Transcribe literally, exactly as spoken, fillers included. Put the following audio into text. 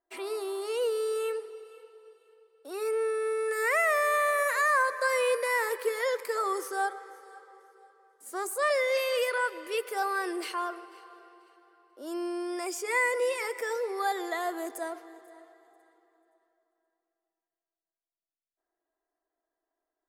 إنا أعطيناك الكوثر فصل لربك وانحر إن شانئك هو الأبتر.